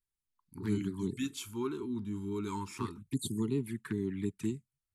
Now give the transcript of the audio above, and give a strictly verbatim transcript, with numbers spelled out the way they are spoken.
Oui, le Du, du volley. beach volley ou du volley en Oui, salle? beach volley, vu que l'été,